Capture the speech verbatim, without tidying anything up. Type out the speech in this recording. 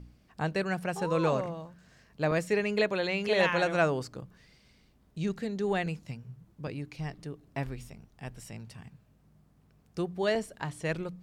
Antes era una frase oh. dolor. La voy a decir en inglés, por la ley en inglés, claro. y después la traduzco. You can do anything, but you can't do everything at the same time. Tú puedes hacerlo